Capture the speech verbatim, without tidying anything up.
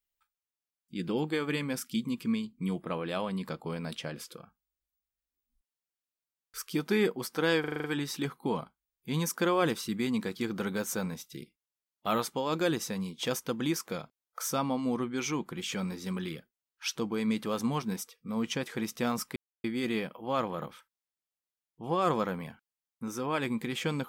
И долгое время скитниками не управляло никакое начальство. Скиты устраивались легко и не скрывали в себе никаких драгоценностей, а располагались они часто близко к самому рубежу крещенной земли, чтобы иметь возможность научать христианской вере варваров. Варварами называли некрещенных